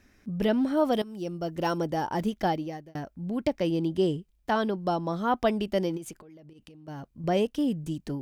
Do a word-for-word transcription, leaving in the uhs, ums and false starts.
ಬ್ರಹ್ಮಾವರಂ ಎಂಬ ಗ್ರಾಮದ ಅಧಿಕಾರಿಯಾದ ಬೂಟಕಯ್ಯನಿಗೆ ತಾನೊಬ್ಬ ಮಹಾಪಂಡಿತನೆನಿಸಿಕೊಳ್ಳಬೇಕೆಂಬ ಬಯಕೆ ಇದ್ದೀತು.